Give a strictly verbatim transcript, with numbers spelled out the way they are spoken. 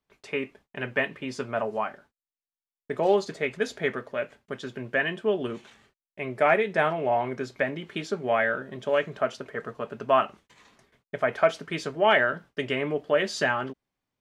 tape, and a bent piece of metal wire. The goal is to take this paper clip, which has been bent into a loop, and guide it down along this bendy piece of wire until I can touch the paper clip at the bottom. If I touch the piece of wire, the game will play a sound